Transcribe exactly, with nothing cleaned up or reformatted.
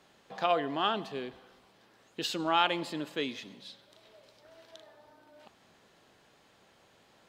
call your mind to is some writings in Ephesians.